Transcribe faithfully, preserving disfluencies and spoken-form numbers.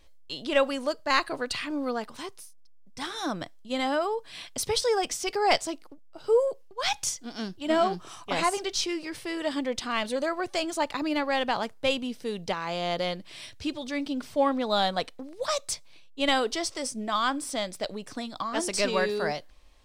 you know, we look back over time and we're like, well, that's dumb, you know, especially like cigarettes, like who, what, Mm-mm. you know, Mm-mm. or yes. having to chew your food a hundred times. Or there were things like, I mean, I read about like baby food diet and people drinking formula and like, what, you know, just this nonsense that we cling on to. That's a good word for it.